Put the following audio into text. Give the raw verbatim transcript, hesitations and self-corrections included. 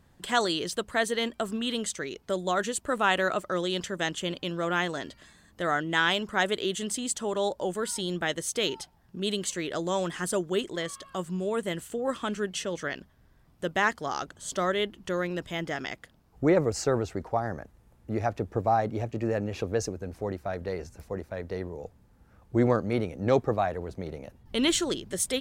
Kelly is the president of Meeting Street, the largest provider of early intervention in Rhode Island. There are nine private agencies total overseen by the state. Meeting Street alone has a wait list of more than four hundred children. The backlog started during the pandemic. We have a service requirement. You have to provide, you have to do that initial visit within forty-five days, the forty-five day rule. We weren't meeting it. No provider was meeting it. Initially, the state